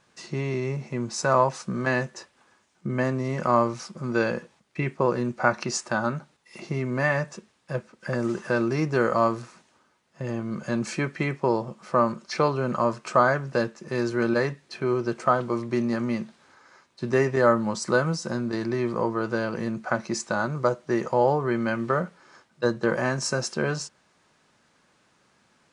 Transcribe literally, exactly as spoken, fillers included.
He himself met many of the people in Pakistan. He met a, a, a leader of um, and few people from children of tribe that is related to the tribe of Binyamin. Today they are Muslims and they live over there in Pakistan, but they all remember that their ancestors